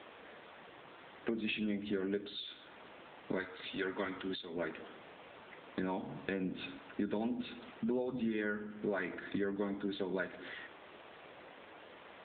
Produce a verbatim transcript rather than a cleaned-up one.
positioning your lips like you're going to whistle like, you know, and you don't blow the air like you're going to whistle like.